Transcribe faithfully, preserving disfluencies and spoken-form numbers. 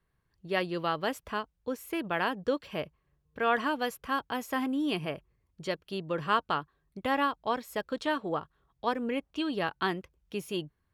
या युवावस्था उससे बड़ा दुःख है, प्रौढ़ावस्था असहनीय है, जबकि बुढ़ापा डरा और सकुचा हुआ और मृत्यु या अंत किसी